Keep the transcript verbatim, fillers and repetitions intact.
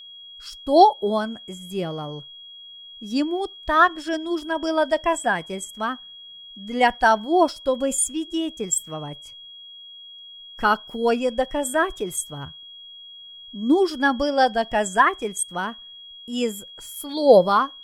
Что он сделал? Ему также нужно было доказательство для того, чтобы свидетельствовать. Какое доказательство? Нужно было доказательство из слова